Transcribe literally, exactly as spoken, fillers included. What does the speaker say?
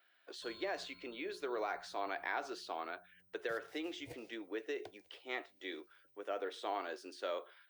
So yes, you can use the relaxed sauna as a sauna, but there are things you can do with it you can't do with other saunas. And so